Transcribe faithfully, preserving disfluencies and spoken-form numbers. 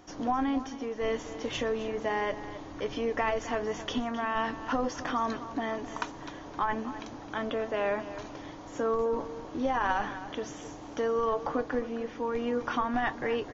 Wanted to do this to show you that if you guys have this camera, post comments on under there. So yeah, just did a little quick review for you. Comment, rate,